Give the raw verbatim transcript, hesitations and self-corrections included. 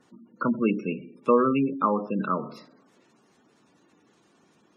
completely, thoroughly, out and out.